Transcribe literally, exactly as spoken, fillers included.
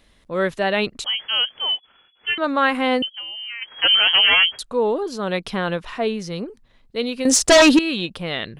Or if that ain't on my hands scores on account of hazing, then you can stay here, you can.